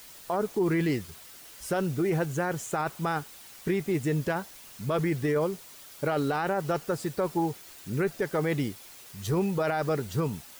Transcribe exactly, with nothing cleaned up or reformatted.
अर्को रिलिज सन् दुई हजार सातमा प्रीति जिन्टा, बबी देओल र लारा दत्तसितको नृत्य कमेडी झुम बराबर झुम